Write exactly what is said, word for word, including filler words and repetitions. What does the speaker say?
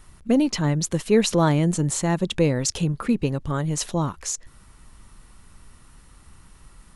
Many times the fierce lions and savage bears came creeping upon his flocks.